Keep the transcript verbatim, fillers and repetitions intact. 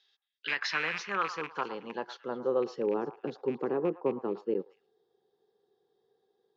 L'excel·lència del seu talent i l'esplendor del seu art es comparava com dels déus.